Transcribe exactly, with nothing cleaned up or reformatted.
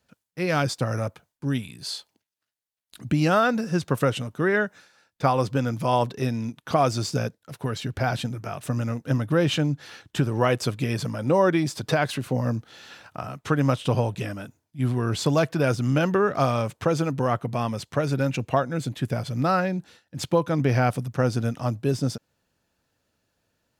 A I startup Breeze. Beyond his professional career, Tal has been involved in causes that, of course, you're passionate about, from immigration to the rights of gays and minorities to tax reform, uh, pretty much the whole gamut. You were selected as a member of President Barack Obama's Presidential Partners in two thousand nine and spoke on behalf of the president on business